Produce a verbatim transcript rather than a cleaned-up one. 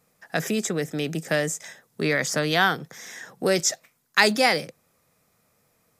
a future with me because we are so young, which I get it.